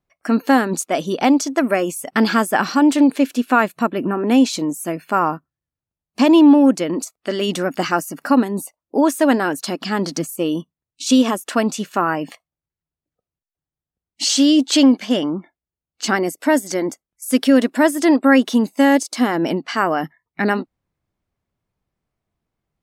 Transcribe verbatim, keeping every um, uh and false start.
confirmed that he entered the race and has one hundred fifty-five public nominations so far. Penny Mordaunt, the leader of the House of Commons, also announced her candidacy. She has twenty-five. Xi Jinping, China's president, secured a president-breaking third term in power and um